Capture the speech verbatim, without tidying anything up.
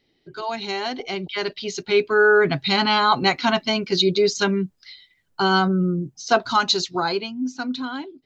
go ahead and get a piece of paper and a pen out and that kind of thing, because you do some um, subconscious writing sometime.